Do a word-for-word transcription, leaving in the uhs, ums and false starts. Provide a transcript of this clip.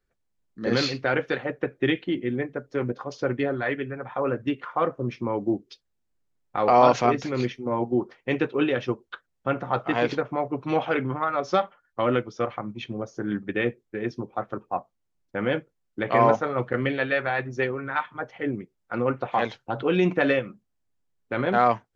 تمام، ماشي. انت عرفت الحته التريكي اللي انت بت- بتخسر بيها اللعيب، اللي انا بحاول اديك حرف مش موجود او اه حرف اسم فهمتك. مش موجود، انت تقول لي اشك. فانت حطيتني حلو. كده في موقف محرج بمعنى صح. هقول لك بصراحه مفيش ممثل بدايه اسمه بحرف الحاء. تمام. لكن اه مثلا لو كملنا اللعبه عادي زي قلنا احمد حلمي، انا قلت حرف، حلو. هتقول لي انت لام. تمام. اه